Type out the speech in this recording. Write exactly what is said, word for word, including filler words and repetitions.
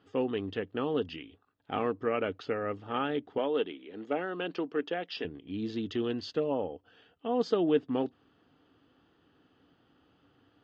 foaming technology. Our products are of high quality, environmental protection, easy to install, also with multiple